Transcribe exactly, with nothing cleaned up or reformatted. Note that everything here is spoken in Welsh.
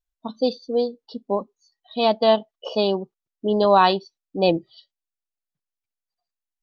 porthaethwy, cibwts, rhaeadr, lliw, minoaidd, nymff.